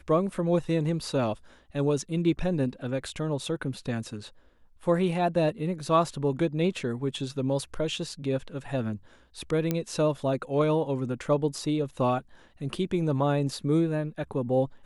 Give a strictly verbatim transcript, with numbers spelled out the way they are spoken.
sprung from within himself and was independent of external circumstances, for he had that inexhaustible good nature which is the most precious gift of heaven, spreading itself like oil over the troubled sea of thought, and keeping the mind smooth and equable